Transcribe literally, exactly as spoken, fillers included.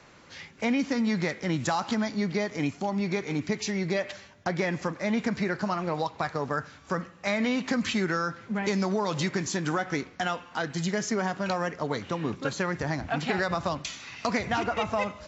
Anything you get, any document you get, any form you get, any picture you get, again, from any computer, come on, I'm going to walk back over, from any computer right. in the world, you can send directly. And I'll, uh, did you guys see what happened already? Oh, wait, don't move. Just stay right there. Hang on. Okay. I'm just going to grab my phone. Okay, now I've got my phone.